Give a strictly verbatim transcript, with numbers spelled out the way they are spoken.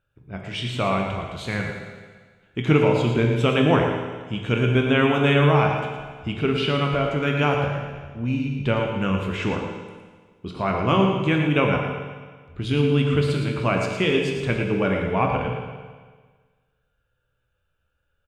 after she saw and talked to Sandra. It could have also been Sunday morning. He could have been there when they arrived. He could have shown up after they got there. We don't know for sure. Was Clyde alone? Again, we don't know. Presumably, Kristen and Clyde's kids attended the wedding in Wapiti.